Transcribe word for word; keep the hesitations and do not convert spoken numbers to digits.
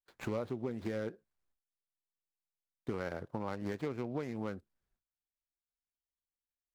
主要是问一些，对，也就是问一问